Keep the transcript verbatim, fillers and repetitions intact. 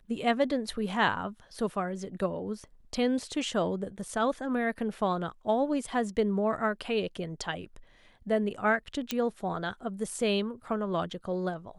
The evidence we have, so far as it goes, tends to show that the South American fauna always has been more archaic in type than the Arctogaeal fauna of the same chronological level.